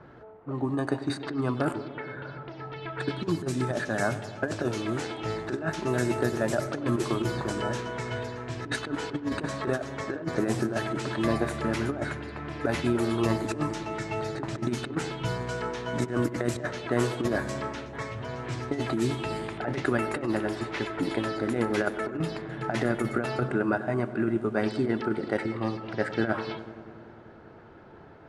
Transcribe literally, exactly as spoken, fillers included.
menggunakan sistem yang baru. Seperti kita lihat sekarang, pada tahun ini, setelah mengalami gelap pandemik covid sembilan belas, sistem pendidikan secara berantai telah diperkenalkan secara meluas bagi menggantikan sistem pendidikan di dalam belajar dan kuliah. Jadi, ada kebaikan dalam sistem pendidikan talian walaupun ada beberapa kelemahan yang perlu diperbaiki dan perlu diatasi dengan keras-keras.